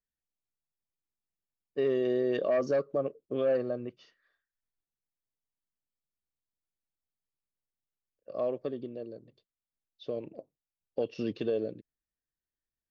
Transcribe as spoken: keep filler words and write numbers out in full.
Ee, Azi Alkmaar'la elendik. Avrupa Ligi'nde elendik. Son otuz ikide elendik.